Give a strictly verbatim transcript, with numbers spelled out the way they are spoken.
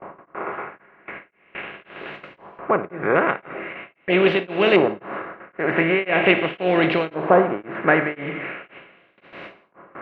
What is that? He was in the Williams. It was a year, I think, before he joined Mercedes. Maybe